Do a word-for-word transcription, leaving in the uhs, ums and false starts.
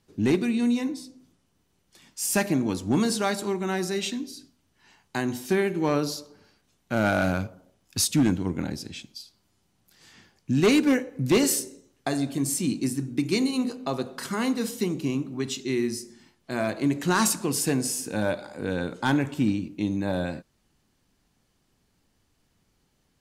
labor unions. Second was women's rights organizations. And third was uh, student organizations. Labor, this, as you can see, is the beginning of a kind of thinking which is, uh, in a classical sense, uh, uh, anarchy in uh,